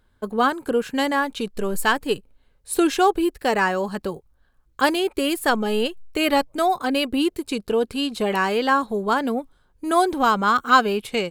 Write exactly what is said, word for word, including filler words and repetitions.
ભગવાન કૃષ્ણના ચિત્રો સાથે સુશોભિત કરાયો હતો અને તે સમયે તે રત્નો અને ભીંતચિત્રોથી જડાયેલા હોવાનું નોંધવામાં આવે છે.